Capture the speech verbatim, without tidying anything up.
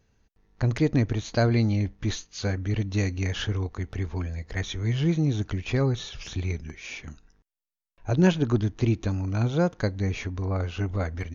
Конкретное представление писца Бердяги о широкой, привольной, красивой жизни заключалось в следующем. Однажды, года три тому назад, когда еще была жива